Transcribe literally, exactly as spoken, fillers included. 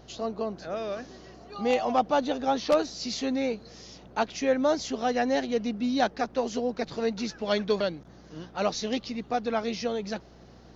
Tu te rends compte? Ah ouais. Mais on va pas dire grand-chose si ce n'est... Actuellement, sur Ryanair, il y a des billets à quatorze euros quatre-vingt-dix pour Eindhoven. Mmh. Alors c'est vrai qu'il n'est pas de la région exacte.